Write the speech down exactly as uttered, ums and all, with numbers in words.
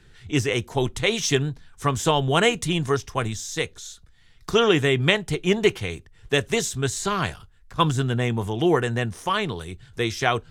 is a quotation from Psalm one eighteen, verse twenty-six. Clearly, they meant to indicate that this Messiah comes in the name of the Lord, and then finally they shout,